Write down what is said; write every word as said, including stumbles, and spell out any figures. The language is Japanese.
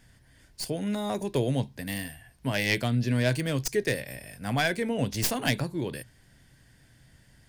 そんなことを思ってね、まあええ感じの焼き目をつけて、生焼け物を辞さない覚悟で、